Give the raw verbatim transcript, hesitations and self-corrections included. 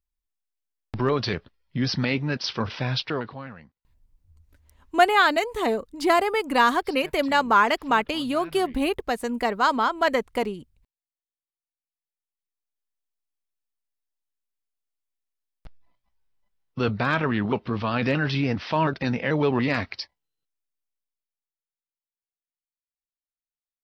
Bro tip: use magnets for faster acquiring. મને આનંદ થયો જ્યારે મેં ગ્રાહકને તેમના બાળક માટે યોગ્ય ભેટ પસંદ કરવામાં મદદ કરી. The battery will provide energy and fart and the air will react.